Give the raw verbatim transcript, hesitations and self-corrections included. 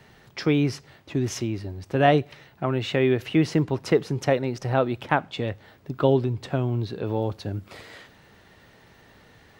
trees through the seasons. Today, I want to show you a few simple tips and techniques to help you capture the golden tones of autumn.